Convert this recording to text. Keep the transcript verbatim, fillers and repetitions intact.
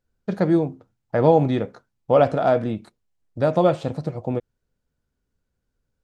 تركب يوم هيبقى هو مديرك، هو اللي هيترقى قبليك. ده طبع الشركات الحكوميه.